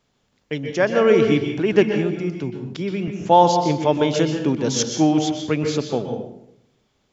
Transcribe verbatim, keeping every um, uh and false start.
In January, he pleaded guilty to giving false information to the school's principal.